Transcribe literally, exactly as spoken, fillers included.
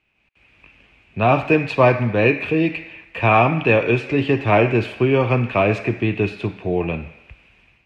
Nach dem Zweiten Weltkrieg kam der östliche Teil des früheren Kreisgebietes zu Polen.